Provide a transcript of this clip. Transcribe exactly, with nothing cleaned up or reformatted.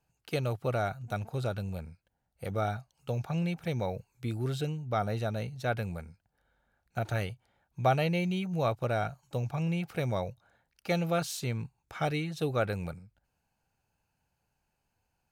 केन'फोरा दानख'जादोंमोन एबा दंफांनि फ्रेमाव बिगुरजों बानायजानाय जादोंमोन, नाथाय बानायनायनि मुवाफोरा दंफांनि फ्रेमाव केनभाससिम फारि जौगादोंमोन।